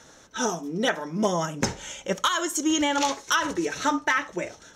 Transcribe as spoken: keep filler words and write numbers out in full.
Oh, never mind. If I was to be an animal, I would be a humpback whale.